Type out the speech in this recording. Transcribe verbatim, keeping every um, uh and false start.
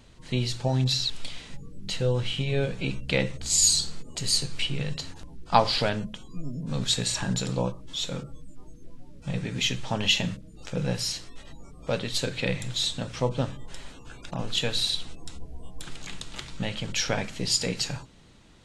these points till here it gets disappeared. Our friend moves his hands a lot, so maybe we should punish him for this, but it's okay, it's no problem. I'll just make him track this data.